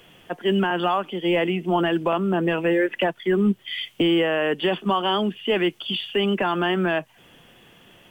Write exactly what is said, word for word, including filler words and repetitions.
Catherine Major qui réalise mon album, ma merveilleuse Catherine. Et euh, Jeff Morin aussi, avec qui je signe quand même... Euh,